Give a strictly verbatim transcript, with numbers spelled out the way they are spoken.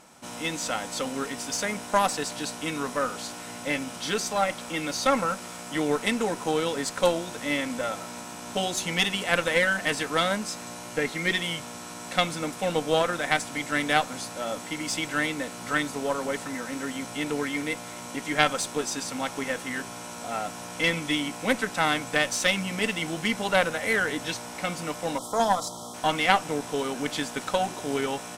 inside. So we're, it's the same process, just in reverse. And just like in the summer, your indoor coil is cold and uh, pulls humidity out of the air as it runs. The humidity comes in the form of water that has to be drained out. There's a P V C drain that drains the water away from your indoor, indoor unit if you have a split system like we have here. Uh, in the wintertime, that same humidity will be pulled out of the air. It just comes in the form of frost on the outdoor coil, which is the cold coil